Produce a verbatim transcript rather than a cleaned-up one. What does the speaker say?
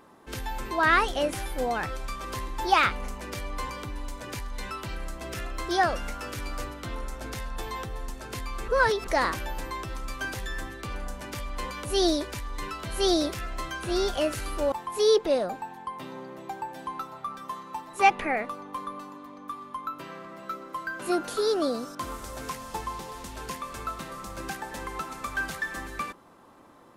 Y is for yak, yolk, loika. Z, Z, Z is for zebu, zipper, zucchini.